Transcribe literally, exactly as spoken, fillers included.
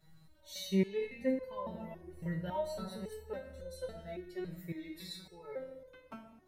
She lived a column for thousands of spectacles at Nathan Phillips Square.